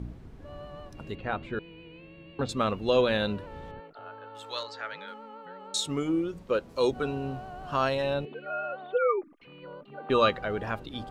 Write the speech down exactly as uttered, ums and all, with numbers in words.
They capture a enormous amount of low end, uh, as well as having a very smooth but open high end. I feel like I would have to E Q